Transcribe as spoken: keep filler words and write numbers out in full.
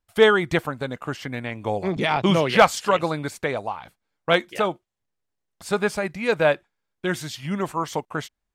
very different than a Christian in Angola yeah, who's no, just yeah, struggling yes. to stay alive, right? Yeah. So, so this idea that there's this universal Christian